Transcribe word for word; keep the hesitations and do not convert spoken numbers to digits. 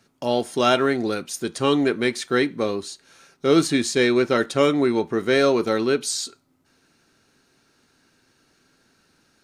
all flattering lips, the tongue that makes great boasts, those who say, with our tongue we will prevail, with our lips